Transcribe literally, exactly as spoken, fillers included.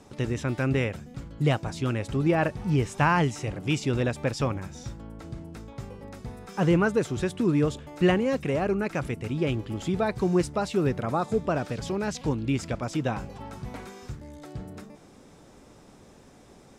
de Santander. Le apasiona estudiar y está al servicio de las personas. Además de sus estudios, planea crear una cafetería inclusiva como espacio de trabajo para personas con discapacidad.